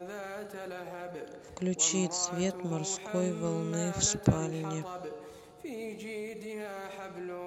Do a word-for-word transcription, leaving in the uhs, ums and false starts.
включи цвет морской волны в спальне